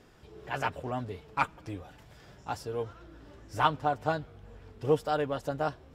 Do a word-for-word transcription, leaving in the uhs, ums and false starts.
გაზაფხულამდე აქვდივარ. ასე რომ ზამთართან, დროს ტარებასთან და